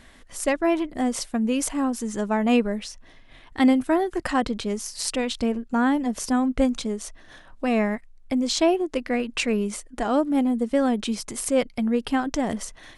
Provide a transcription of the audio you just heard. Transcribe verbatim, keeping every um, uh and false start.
separated us from these houses of our neighbors, and in front of the cottages stretched a line of stone benches where, in the shade of the great trees, the old men of the village used to sit and recount to us